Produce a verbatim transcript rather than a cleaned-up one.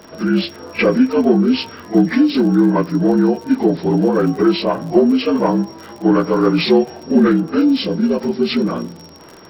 Chavita Gómez, con quien se unió en matrimonio y conformó la empresa Gómez Albán, con la que realizó una intensa vida profesional.